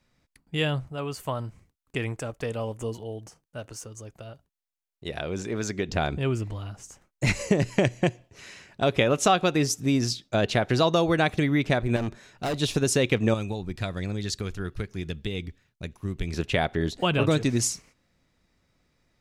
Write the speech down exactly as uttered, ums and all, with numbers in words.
Yeah, that was fun. Getting to update all of those old episodes like that. Yeah, it was it was a good time. It was a blast. Okay, let's talk about these these uh, chapters. Although we're not going to be recapping them, uh, just for the sake of knowing what we'll be covering. Let me just go through quickly the big like groupings of chapters. Why don't we're going you? through this.